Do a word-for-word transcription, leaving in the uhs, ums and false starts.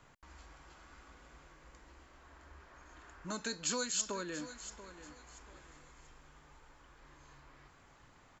Ну ты Джой что ли?